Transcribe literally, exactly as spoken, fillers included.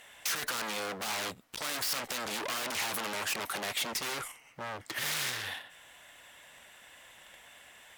trick on you by playing something that you already have an emotional connection to. Mm.